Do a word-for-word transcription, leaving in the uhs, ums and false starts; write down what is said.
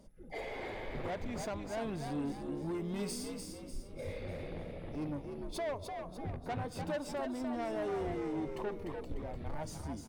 But sometimes we miss, you know. So, can I tell some in a topic?